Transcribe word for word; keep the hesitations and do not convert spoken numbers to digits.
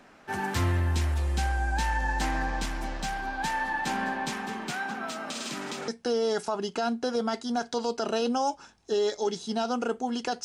Este fabricante de máquinas todoterreno eh, originado en República